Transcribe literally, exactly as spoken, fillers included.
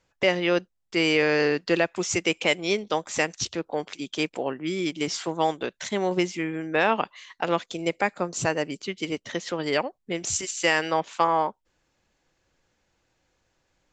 période des, euh, de la poussée des canines, donc c'est un petit peu compliqué pour lui. Il est souvent de très mauvaise humeur, alors qu'il n'est pas comme ça d'habitude. Il est très souriant, même si c'est un enfant.